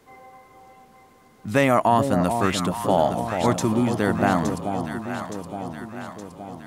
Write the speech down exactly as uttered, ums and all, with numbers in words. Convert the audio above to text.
They are often the first to fall or to lose their balance.